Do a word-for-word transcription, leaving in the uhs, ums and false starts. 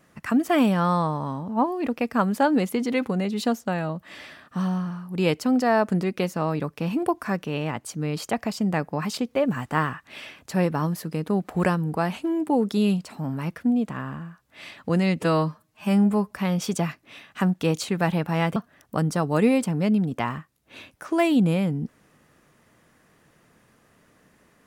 감사해요. 어우, 이렇게 감사한 메시지를 보내주셨어요. 아, 우리 애청자분들께서 이렇게 행복하게 아침을 시작하신다고 하실 때마다 저의 마음속에도 보람과 행복이 정말 큽니다. 오늘도 행복한 시작 함께 출발해 봐야 돼요. 먼저 월요일 장면입니다. 클레이는